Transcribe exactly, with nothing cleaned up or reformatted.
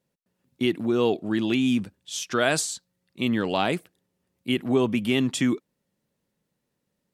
It will relieve stress in your life. It will begin to